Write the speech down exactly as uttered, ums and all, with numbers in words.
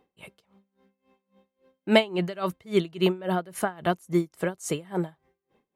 steg. Mängder av pilgrimer hade färdats dit för att se henne.